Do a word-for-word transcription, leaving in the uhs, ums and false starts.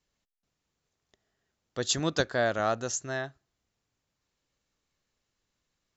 почему такая радостная